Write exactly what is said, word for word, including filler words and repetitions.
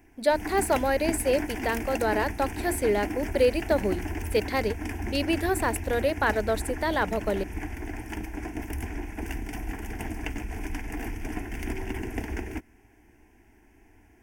ଯଥା ସମୟରେ ସେ ପିତାଙ୍କ ଦ୍ଵାରା ତକ୍ଷଶିଳାକୁ ପ୍ରେରିତ ହୋଇ ସେଠାରେ ବିବିଧ ଶାସ୍ତ୍ରରେ ପାରଦର୍ଶିତା ଲାଭ କଲେ ।